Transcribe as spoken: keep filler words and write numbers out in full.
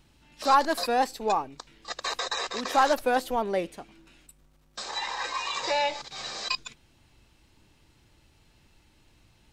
Try the first one. We'll try the first one later. Okay.